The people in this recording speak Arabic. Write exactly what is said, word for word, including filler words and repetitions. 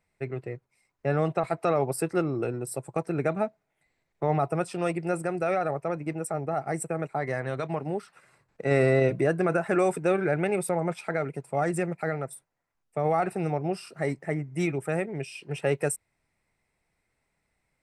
رجله تاني. يعني لو انت حتى لو بصيت لل- للصفقات اللي جابها، هو ما اعتمدش ان هو يجيب ناس جامده قوي، على معتمد يجيب ناس عندها عايزه تعمل حاجه. يعني هو جاب مرموش، آه، بيقدم اداء حلو قوي في الدوري الالماني، بس هو ما عملش حاجه قبل كده، فهو عايز يعمل حاجه لنفسه. فهو عارف ان مرموش هي... هيديله، فاهم؟ مش مش هيكسب.